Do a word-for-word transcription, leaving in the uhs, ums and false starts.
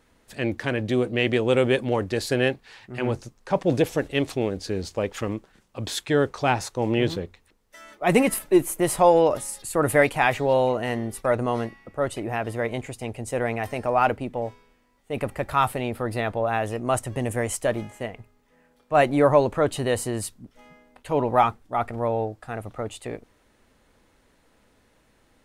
and kind of do it maybe a little bit more dissonant, mm-hmm. and with a couple different influences, like from obscure classical music. Mm-hmm. I think it's, it's this whole sort of very casual and spur-of-the-moment approach that you have is very interesting, considering I think a lot of people think of Cacophony, for example, as it must have been a very studied thing. But your whole approach to this is total rock, rock and roll kind of approach to it.